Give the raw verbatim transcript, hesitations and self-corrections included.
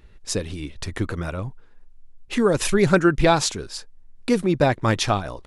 said he to Cucumetto. "Here are three hundred piastres. Give me back my child."